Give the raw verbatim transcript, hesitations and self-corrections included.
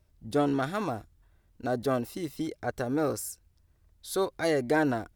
John Mahama na John Fifi Atta Mills so ayɛ Ghana